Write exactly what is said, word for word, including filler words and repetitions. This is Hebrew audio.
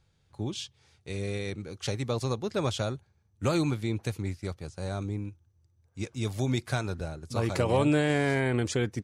כוש. כשהייתי בארצות הברית למשל, לא היו מביאים טף מאתיופיה, זה היה מין יבוא מקנדה. בעיקרון ממשלת